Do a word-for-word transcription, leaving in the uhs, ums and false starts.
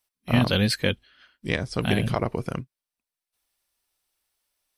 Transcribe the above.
Yeah, um, that is good. Yeah, so I'm getting and, caught up with him.